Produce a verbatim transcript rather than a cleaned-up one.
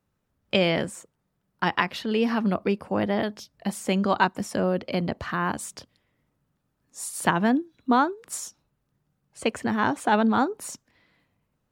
is I actually have not recorded a single episode in the past seven months, six and a half, seven months.